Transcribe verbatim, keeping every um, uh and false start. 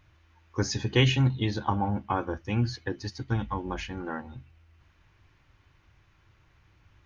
Classification is, among other things, a discipline of machine learning.